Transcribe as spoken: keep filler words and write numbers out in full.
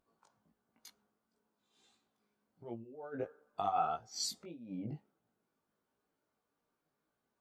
reward uh, speed